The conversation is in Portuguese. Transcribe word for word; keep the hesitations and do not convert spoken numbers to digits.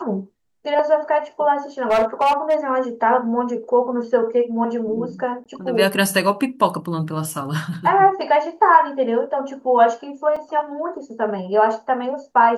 criança vai ficar, tipo, lá assistindo. Agora tu coloca um desenho agitado, um monte de coco, não sei o quê, um monte de música. Tipo, Quando vê a criança tá igual pipoca pulando pela sala. é, fica agitado, entendeu? Então, tipo, acho que influencia muito isso também. Eu acho que também os pais